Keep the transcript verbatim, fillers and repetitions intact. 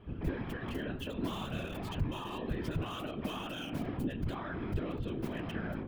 Turkey, tomatoes, tamales, and Anavada, and dark throes of winter.